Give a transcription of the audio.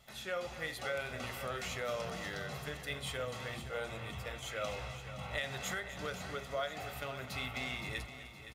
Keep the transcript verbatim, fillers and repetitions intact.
show pays better than your first show, your fifteenth show pays better than your tenth show. And the trick with, with writing for film and T V is